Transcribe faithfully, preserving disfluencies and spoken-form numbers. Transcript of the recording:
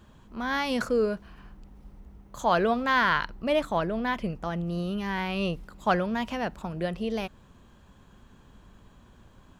ไม่คือขอล่วงหน้าไม่ได้ขอล่วงหน้าถึงตอนนี้ไงขอล่วงหน้าแค่แบบของเดือนที่แล้ว